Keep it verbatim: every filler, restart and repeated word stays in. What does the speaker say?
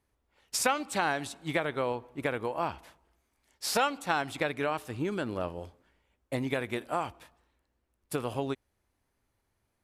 Sometimes you got to go, you got to go up. Sometimes you got to get off the human level and you got to get up to the Holy